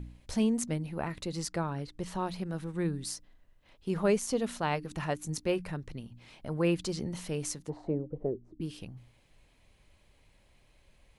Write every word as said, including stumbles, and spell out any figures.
Plainsmen who acted as guide bethought him of a ruse. He hoisted a flag of the Hudson's Bay Company and waved it in the face of the Sioux without speaking.